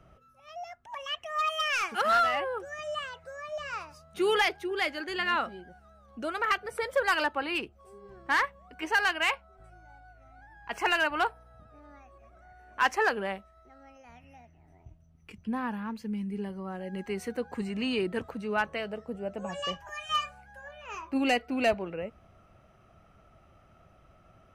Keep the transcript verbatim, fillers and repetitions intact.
चूल है चूल है, जल्दी लगाओ। दोनों में हाथ में सेम सेम लग रहा है पली। हाँ कैसा लग रहा है? अच्छा लग रहा है, बोलो अच्छा लग रहा है। कितना आराम से मेहंदी लगवा रहे, नहीं तो ऐसे तो खुजली है, इधर खुजवाते है उधर खुजवाते भागते। तूल है तूल है बोल रहे।